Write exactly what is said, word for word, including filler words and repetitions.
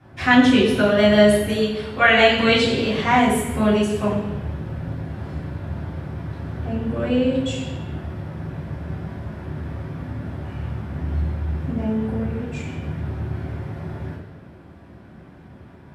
country, so let us see what language it has for this phone. Language. Language.